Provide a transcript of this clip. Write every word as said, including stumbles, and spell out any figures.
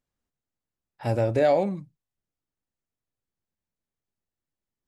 هتاخديها ام.